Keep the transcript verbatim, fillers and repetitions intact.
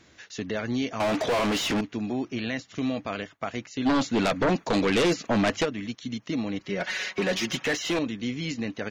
Ce dernier, à en croire M. Mutombo, est l'instrument par, par excellence de la Banque congolaise en matière de liquidité monétaire et l'adjudication des devises